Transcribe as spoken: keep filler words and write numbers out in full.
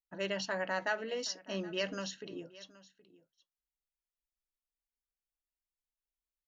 Primaveras agradables e inviernos fríos.